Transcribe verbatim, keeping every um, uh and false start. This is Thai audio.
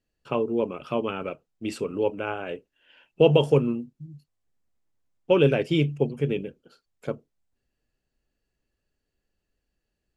เข้าร่วมอ่ะเข้ามาแบบมีส่วนร่วมได้เพราะบางคนเพราะหลายๆที่ผมเคยเห็นเนี่ยครับ